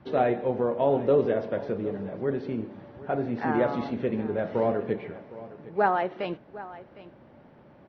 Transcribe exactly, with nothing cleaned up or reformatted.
Side over all of those aspects of the internet. Where does he, how does he see the F C C fitting into that broader picture? Well, I think, well, I think.